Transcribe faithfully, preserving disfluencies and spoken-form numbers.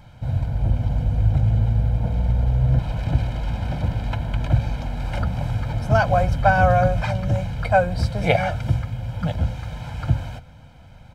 So that way's Barrow on the coast, isn't yeah. it? Yeah.